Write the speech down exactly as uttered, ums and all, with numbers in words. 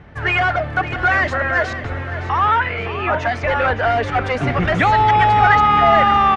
The, uh, the, the flash, the flash. Oh, tries to get into a uh, sharp chase, but misses.